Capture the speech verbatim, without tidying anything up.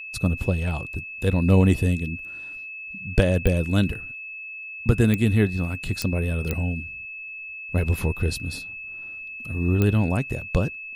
it's going to play out, that they don't know anything and bad, bad lender. But then again here, you know, I kick somebody out of their home right before Christmas. I really don't like that, but